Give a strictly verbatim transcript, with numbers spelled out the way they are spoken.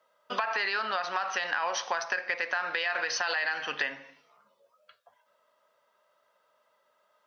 bat ere ondo asmatzen ahozko azterketetan behar bezala erantzuten.